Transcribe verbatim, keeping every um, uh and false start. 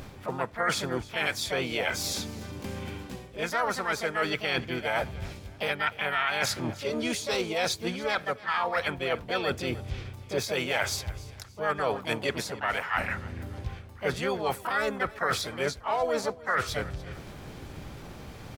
from a person who can't say yes. Is that what somebody said, no, you can't do that? And I, and I asked him, can you say yes? Do you have the power and the ability to say yes? Well, no, then give me somebody higher. Because you will find the person. There's always a person